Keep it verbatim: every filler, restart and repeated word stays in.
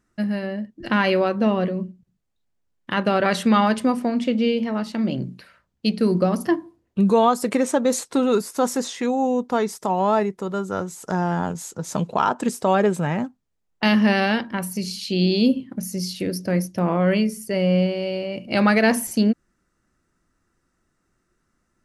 Aham. Ah, eu adoro. Adoro. Acho uma ótima fonte de relaxamento. E tu, gosta? Gosto, eu queria saber se tu, se tu assistiu o Toy Story, todas as, as. São quatro histórias, né? Aham, assisti. Assisti os Toy Stories. É, é uma gracinha.